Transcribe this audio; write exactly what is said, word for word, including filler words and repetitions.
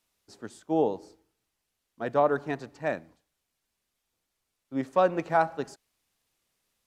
for schools my daughter can't attend? Do we fund the Catholic schools?